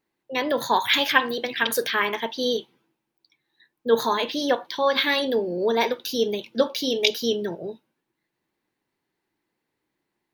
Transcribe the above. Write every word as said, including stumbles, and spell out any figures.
งั้นหนูขอให้ครั้งนี้เป็นครั้งสุดท้ายนะคะพี่ หนูขอให้พี่ยกโทษให้หนูและลูกทีมใน ลูกทีมในทีมหนู